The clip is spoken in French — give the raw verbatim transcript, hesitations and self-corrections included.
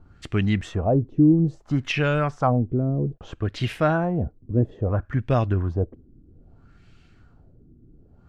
Disponible sur iTunes, Stitcher, SoundCloud, Spotify, bref, sur la plupart de vos applis.